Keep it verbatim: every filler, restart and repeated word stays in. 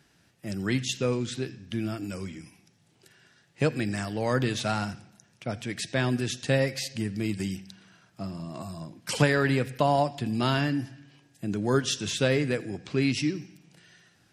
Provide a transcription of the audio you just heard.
and reach those that do not know you. Help me now, Lord, as I try to expound this text. Give me the uh, uh, clarity of thought and mind and the words to say that will please you.